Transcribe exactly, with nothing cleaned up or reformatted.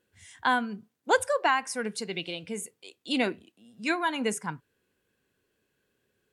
Um, let's go back sort of to the beginning because, you know, you're running this company.